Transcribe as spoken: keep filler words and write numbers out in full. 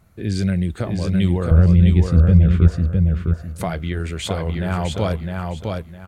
is in a new company, well, newer. I mean, I guess he's been there for he's been there for five years or so now. But now, but now.